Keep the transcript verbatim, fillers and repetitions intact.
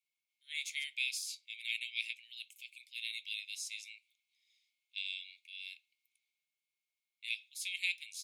We're going to try our best. I mean, I know I haven't really fucking played anybody this season. Um, but, yeah, we'll see what happens.